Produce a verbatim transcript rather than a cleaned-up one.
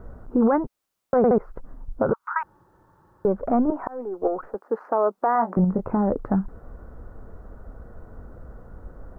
He went to the priest, but the priest didn't give any holy water to so abandon the character.